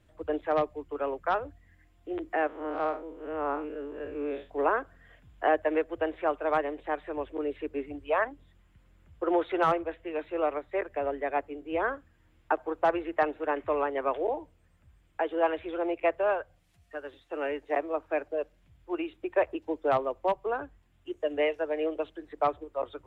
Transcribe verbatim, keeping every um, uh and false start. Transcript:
potenciar la cultura local, escolar, eh, també potenciar el treball en xarxa amb els municipis indians, promocionar la investigació i la recerca del llegat indià, aportar visitants durant tot l'any a Begur, ajudant així una miqueta que desestacionalitzem l'oferta turística i cultural del poble i també esdevenir un dels principals motors econòmics.